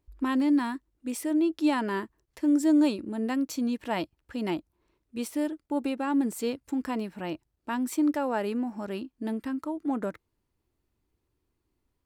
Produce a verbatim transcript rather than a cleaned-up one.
मानोना बिसोरनि गियाना थोंजोङै मोन्दांथिनिफ्राय फैनाय, बिसोर बबेबा मोनसे फुंखानिफ्राय बांसिन गावारि महरै नोंथांखौ मदद